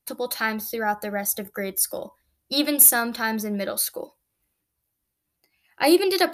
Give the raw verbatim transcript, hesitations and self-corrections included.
multiple times throughout the rest of grade school, even sometimes in middle school. I even did a